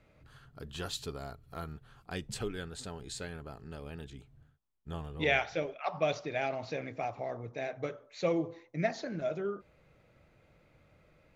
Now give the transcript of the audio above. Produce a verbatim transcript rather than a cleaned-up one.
adjust to that. And I totally understand what you're saying about no energy. None at all. Yeah. So I busted out on seventy-five hard with that. But so, and that's another